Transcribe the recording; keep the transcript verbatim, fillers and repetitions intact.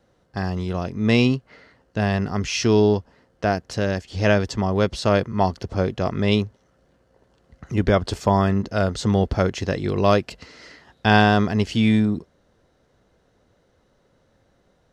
and you like me, then I'm sure that uh, if you head over to my website, mark the poet dot me, you'll be able to find um, some more poetry that you'll like. Um, and if you